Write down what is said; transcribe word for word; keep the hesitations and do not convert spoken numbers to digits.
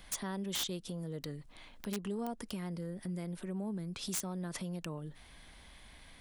His hand was shaking a little, but he blew out the candle, and then for a moment he saw nothing at all.